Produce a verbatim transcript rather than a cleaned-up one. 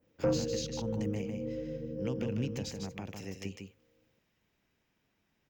Escóndeme, no permitas que me aparte de ti.